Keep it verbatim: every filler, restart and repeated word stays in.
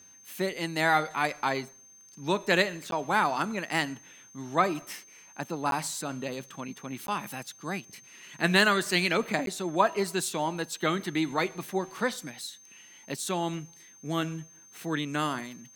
fit in there. I, I, I looked at it and saw, wow, I'm going to end right at the last Sunday of twenty twenty-five. That's great. And then I was thinking, okay, so what is the psalm that's going to be right before Christmas? It's Psalm one forty-nine.